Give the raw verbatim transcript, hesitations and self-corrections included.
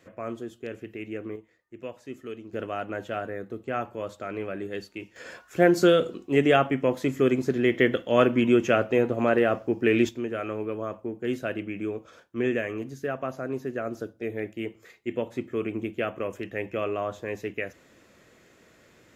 पाँच सौ square feet area में इपॉक्सी फ्लोरिंग करवाना चाह रहे हैं तो क्या कॉस्ट आने वाली है इसकी। फ्रेंड्स, यदि आप इपॉक्सी फ्लोरिंग से रिलेटेड और वीडियो चाहते हैं तो हमारे आपको प्लेलिस्ट में जाना होगा, वहाँ आपको कई सारी वीडियो मिल जाएंगे जिससे आप आसानी से जान सकते हैं कि इपॉक्सी फ्लोरिंग के क्या प्रॉफिट हैं, क्या लॉस हैं, इसे कैसे